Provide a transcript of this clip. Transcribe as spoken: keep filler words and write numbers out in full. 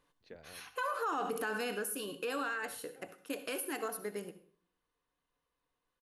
Já. É um hobby, tá vendo? Assim, eu acho. É porque esse negócio de beber